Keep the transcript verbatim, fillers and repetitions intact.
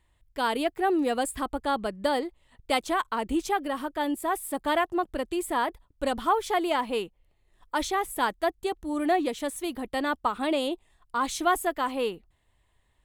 कार्यक्रम व्यवस्थापकाबद्दल त्याच्या आधीच्या ग्राहकांचा सकारात्मक प्रतिसाद प्रभावशाली आहे. अशा सातत्यपूर्ण यशस्वी घटना पाहणे आश्वासक आहे.